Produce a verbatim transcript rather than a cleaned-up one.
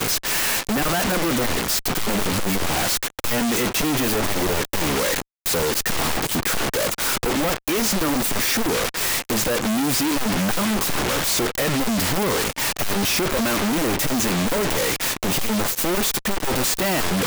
days. Now that number varies depending on who you ask, and it changes every year anyway, so it's kind of hard to keep track of. But what is known for sure is that New Zealand mountain climber Sir Edmund Hillary and Sherpa Mountaineer Tenzing Norgay became the first people to stand